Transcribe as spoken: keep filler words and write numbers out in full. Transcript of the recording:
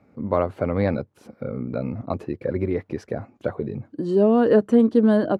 bara fenomenet, den antika eller grekiska tragedin? Ja, jag tänker mig att